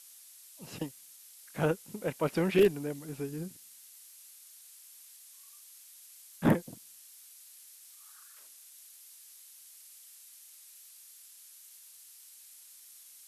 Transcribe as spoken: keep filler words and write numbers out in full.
Assim, o cara é, pode ser um gênio, né? Mas aí.